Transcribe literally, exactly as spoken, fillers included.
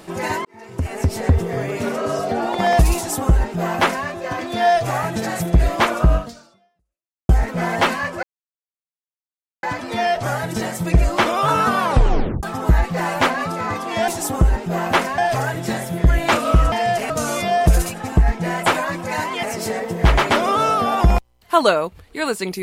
Hello, you're listening to